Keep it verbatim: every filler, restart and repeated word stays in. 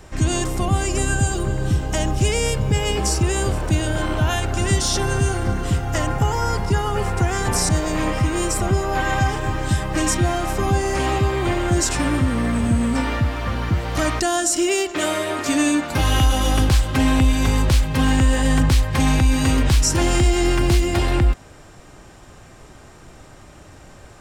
Good for you, and he makes you feel like you should. And all your friends say he's the one. His love for you is true. But does he know you call me when he sleeps?